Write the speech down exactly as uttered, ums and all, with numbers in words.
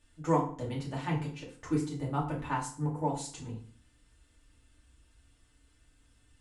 dropped them into the handkerchief, twisted them up and passed them across to me.